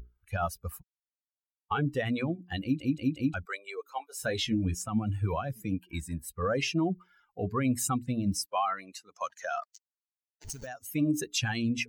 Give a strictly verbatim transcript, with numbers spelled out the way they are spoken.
podcast before. I'm Daniel, and each, each, each, I bring you a conversation with someone who I think is inspirational or brings something inspiring to the podcast. It's about things that change